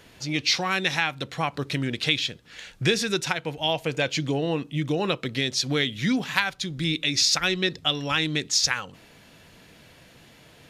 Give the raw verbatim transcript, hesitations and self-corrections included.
and you're trying to have the proper communication. This is the type of offense that you go on, you going up against where you have to be assignment alignment sound.